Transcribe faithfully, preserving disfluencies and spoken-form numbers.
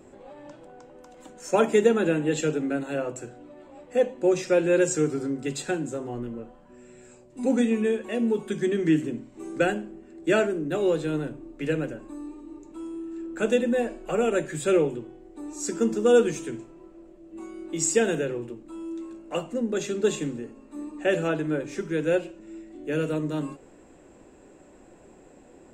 Fark edemeden yaşadım ben hayatı. Hep boşverlere sığdırdım geçen zamanımı. Bugününü en mutlu günüm bildim. Ben yarın ne olacağını bilemeden. Kaderime ara ara küser oldum. Sıkıntılara düştüm. İsyan eder oldum. Aklım başımda şimdi. Her halime şükreder, Yaradan'dan